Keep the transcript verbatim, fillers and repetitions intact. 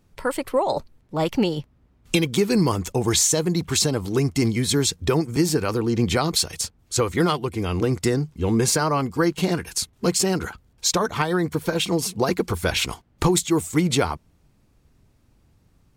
Perfect role, like me. In a given month, over seventy percent of LinkedIn users don't visit other leading job sites. So if you're not looking on LinkedIn, you'll miss out on great candidates like Sandra. Start hiring professionals like a professional. Post your free job.